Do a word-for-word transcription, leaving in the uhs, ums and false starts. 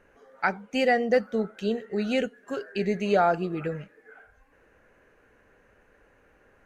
அஃதிறந்த தூக்கின் உயிர்க்கு இறுதியாகி விடும்.